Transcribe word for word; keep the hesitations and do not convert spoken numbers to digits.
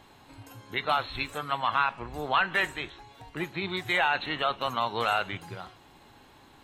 Because Chaitanya Mahaprabhu wanted this. Prithivite ache jato nagara digram.